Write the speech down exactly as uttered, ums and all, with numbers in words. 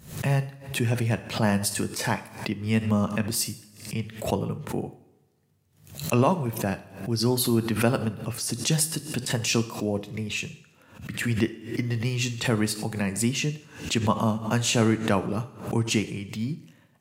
and to having had plans to attack the Myanmar embassy in Kuala Lumpur. Along with that was also a development of suggested potential coordination between the Indonesian terrorist organisation Jemaah Ansharut Daulah or J A D